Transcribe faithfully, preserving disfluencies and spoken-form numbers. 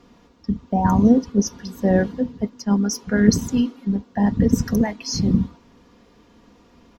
The ballad was preserved by Thomas Percy in the Pepys Collection.